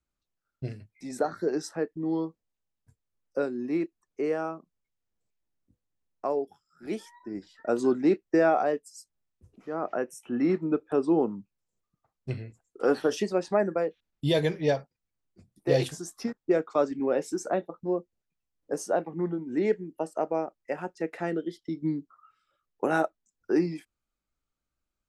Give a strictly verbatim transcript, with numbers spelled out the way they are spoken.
Mhm. Die Sache ist halt nur, äh, lebt er auch richtig? Also lebt er als, ja, als lebende Person? Mhm. Äh, verstehst du, was ich meine? Weil ja, ja. der ja, ich... existiert ja quasi nur. Es ist einfach nur, es ist einfach nur ein Leben, was aber, er hat ja keine richtigen, oder ich,